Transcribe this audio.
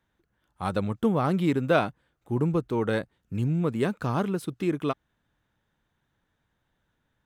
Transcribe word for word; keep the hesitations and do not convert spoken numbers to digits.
அத மட்டும் வாங்கியிருந்தா குடும்பத்தோட நிம்மதியா கார்ல சுத்தியிருக்கலாம்.